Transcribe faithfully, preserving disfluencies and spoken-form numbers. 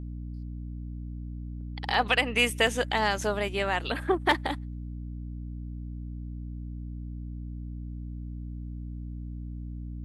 Aprendiste a, so- a sobrellevarlo.